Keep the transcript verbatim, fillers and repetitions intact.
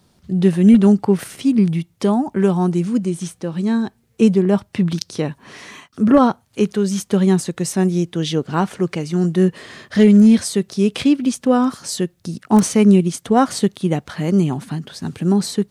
devenu donc au fil du temps le rendez-vous des historiens et de leur public. Blois est aux historiens ce que Saint-Dié est aux géographes, l'occasion de réunir ceux qui écrivent l'histoire, ceux qui enseignent l'histoire, ceux qui l'apprennent et enfin tout simplement ceux